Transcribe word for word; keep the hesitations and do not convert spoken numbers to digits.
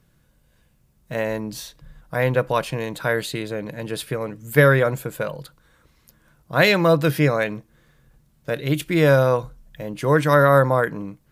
And I end up watching an entire season and just feeling very unfulfilled. I am of the feeling that H B O and George R R. Martin